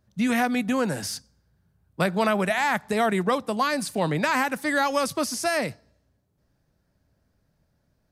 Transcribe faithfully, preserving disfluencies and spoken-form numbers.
do you have me doing this? Like when I would act, they already wrote the lines for me. Now I had to figure out what I was supposed to say.